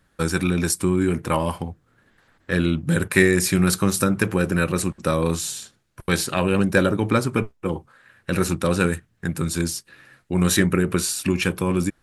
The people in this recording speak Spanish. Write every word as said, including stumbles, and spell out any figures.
puede ser el estudio, el trabajo, el ver que si uno es constante puede tener resultados, pues obviamente a largo plazo, pero el resultado se ve. Entonces uno siempre pues lucha todos los días